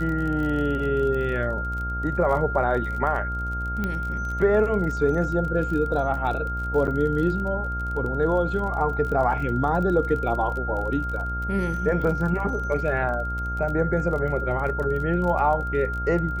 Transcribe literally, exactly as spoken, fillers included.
y, y trabajo para alguien más. Uh-huh. Pero mi sueño siempre ha sido trabajar por mí mismo, por un negocio, aunque trabaje más de lo que trabajo ahorita. Uh-huh. Entonces, no, o sea, también pienso lo mismo, trabajar por mí mismo, aunque he